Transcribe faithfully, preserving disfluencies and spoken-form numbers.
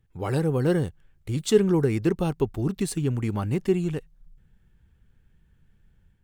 வளர வளர டீச்சருங்களோட எதிர்பார்ப்ப பூர்த்தி செய்ய முடியுமான்னே தெரியல.